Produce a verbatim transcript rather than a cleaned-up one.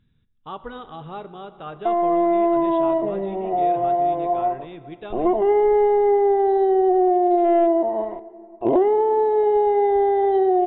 આપણા આહારમાં તાજા ફળોની અને શાકભાજીની ગેરહાજરીને કારણે વિટામિન